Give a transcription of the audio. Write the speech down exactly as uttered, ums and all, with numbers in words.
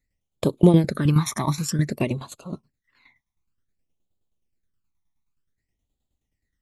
と、ものとかありますか？おすすめとかありますか？